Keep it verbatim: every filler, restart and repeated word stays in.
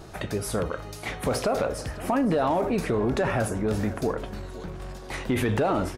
T P server. For starters, find out if your router has a U S B port. If it does,